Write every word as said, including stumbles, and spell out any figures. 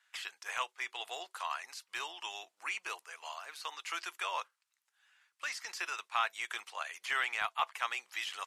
to help people of all kinds build or rebuild their lives on the truth of God. Please consider the part you can play during our upcoming Vision